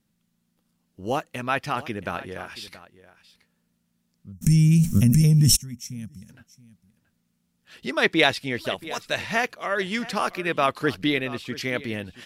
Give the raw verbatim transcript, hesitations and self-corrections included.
What am I talking what about, you ask? Be an industry champion. You might be asking yourself, what the heck are you talking about, Chris, be an industry champion?